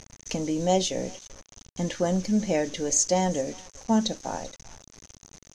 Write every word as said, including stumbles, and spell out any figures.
can be measured, and when compared to a standard, quantified.